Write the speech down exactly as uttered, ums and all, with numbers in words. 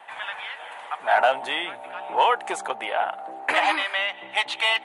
Madam जी vote किसको दिया? कहने में हिचके